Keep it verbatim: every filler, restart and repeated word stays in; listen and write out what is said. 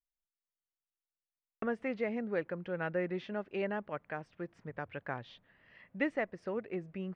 Namaste, Jai Hind. Welcome to another edition of A N I Podcast with Smita Prakash. This episode is being